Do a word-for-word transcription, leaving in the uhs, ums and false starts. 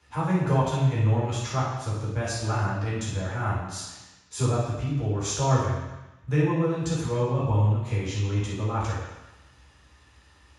Having gotten enormous tracts of the best land into their hands, so that the people were starving, they were willing to throw a bone occasionally to the latter.